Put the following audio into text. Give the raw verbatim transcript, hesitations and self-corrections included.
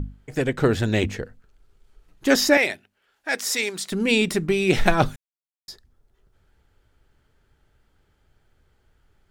that occurs in nature. Just saying. That seems to me to be how